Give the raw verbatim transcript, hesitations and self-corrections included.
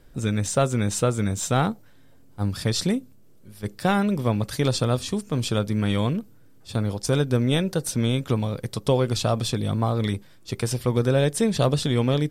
זה נעשה, זה נעשה, זה נעשה, המחש לי, וכאן כבר מתחיל השלב שוב פעם של הדמיון, שאני רוצה לדמיין את עצמי, כלומר, את אותו רגע שאבא שלי אמר לי שכסף לא גדל על עצים, שאבא שלי אומר לי,